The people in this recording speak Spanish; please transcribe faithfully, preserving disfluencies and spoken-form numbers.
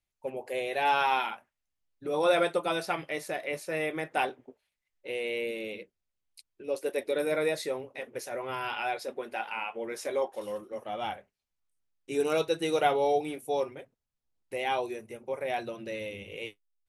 como que era, luego de haber tocado esa, esa- ese metal, eh, los detectores de radiación empezaron a, a darse cuenta, a volverse locos los, los radares. Y uno de los testigos grabó un informe de audio en tiempo real donde